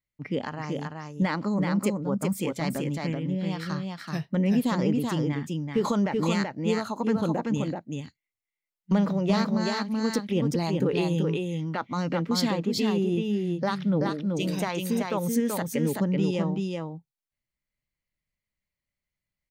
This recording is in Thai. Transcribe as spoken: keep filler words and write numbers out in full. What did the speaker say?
คืออะไรน้ำก็คงน้ำเจ็บปวดต้องเสียใจแบบนี้ไปเรื่อยๆค่ะมันไม่มีทางอื่นจริงนะคือคนแบบเนี้ยที่ว่าเขาก็เป็นคนแบบเนี้ยมันคงยากมากที่ว่าจะเปลี่ยนแปลงตัวเองกลับมาเป็นผู้ชายที่ดีรักหนูจริงใจซื่อตรงซื่อสัตย์กับหนูคนเดียว